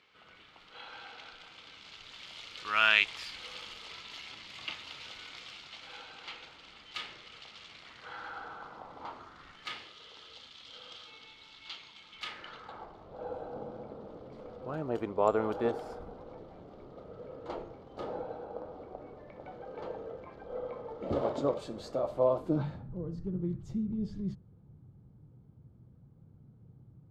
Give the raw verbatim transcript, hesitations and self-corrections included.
Right. Why am I even bothering with this? I'll drop some stuff after, or it's going to be tediously...